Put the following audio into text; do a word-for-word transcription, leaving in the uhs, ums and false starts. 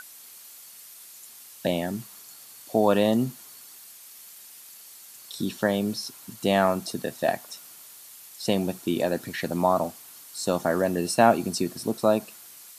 Bam. Pull it in. Keyframes down to the effect. Same with the other picture of the model. So if I render this out, you can see what this looks like.